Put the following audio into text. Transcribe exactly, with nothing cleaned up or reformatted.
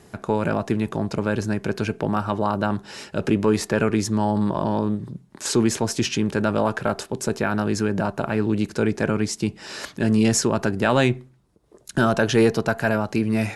ako relatívne kontroverznej, pretože pomáha vládam pri boji s terorizmom, v súvislosti s čím teda veľakrát v podstate analyzuje dáta aj ľudí, ktorí teroristi nie sú a tak ďalej. Takže je to taká relatívne